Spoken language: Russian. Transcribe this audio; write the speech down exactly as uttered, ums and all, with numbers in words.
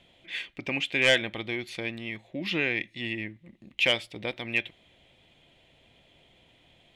Потому что реально продаются они хуже и часто, да, там нет